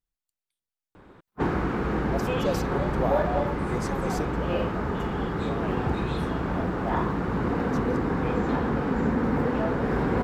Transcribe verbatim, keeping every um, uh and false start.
È successo puntuale che se fosse tu.